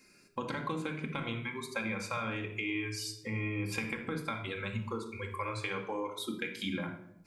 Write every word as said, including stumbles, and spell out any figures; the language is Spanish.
Otra cosa que también me gustaría saber es, eh, sé que pues también México es muy conocido por su tequila.